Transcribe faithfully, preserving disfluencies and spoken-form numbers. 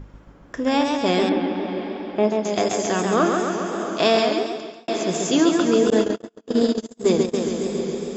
Claire Hem, S S Sharma, and Cecile Cleveland E. Smith.